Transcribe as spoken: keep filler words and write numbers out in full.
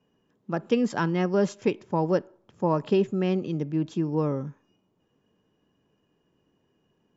but things are never straightforward for a caveman in the beauty world